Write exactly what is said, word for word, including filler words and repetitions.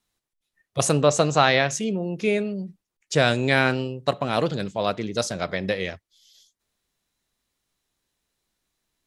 Pesan-pesan saya sih mungkin jangan terpengaruh dengan volatilitas jangka pendek ya.